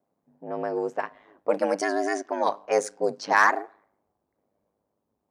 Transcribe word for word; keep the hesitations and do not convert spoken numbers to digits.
no me gusta. Porque muchas veces como escuchar